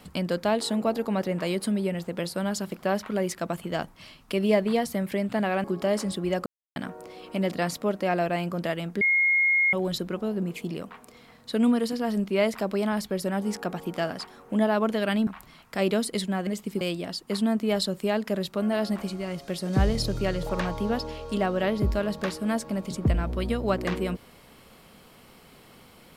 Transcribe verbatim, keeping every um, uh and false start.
En total, son cuatro coma treinta y ocho millones de personas afectadas por la discapacidad, que día a día se enfrentan a grandes dificultades en su vida cotidiana, en el transporte, a la hora de encontrar empleo o en su propio domicilio. Son numerosas las entidades que apoyan a las personas discapacitadas, una labor de gran importancia. Kairos es una de ellas. Es una entidad social que responde a las necesidades personales, sociales, formativas y laborales de todas las personas que necesitan apoyo o atención.